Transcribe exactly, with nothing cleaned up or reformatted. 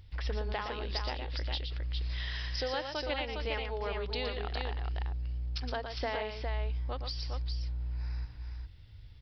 maximum value of static friction. So let's look at an example where we do know that. Let's say, whoops, whoops.